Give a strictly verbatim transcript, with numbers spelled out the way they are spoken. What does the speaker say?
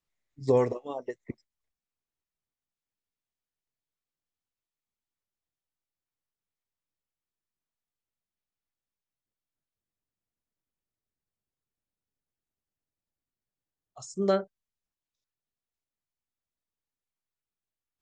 Zor da ama hallettik. Aslında